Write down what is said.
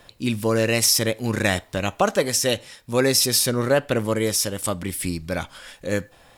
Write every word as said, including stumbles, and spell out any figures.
il voler essere un rapper, a parte che se volessi essere un rapper vorrei essere Fabri Fibra, eh,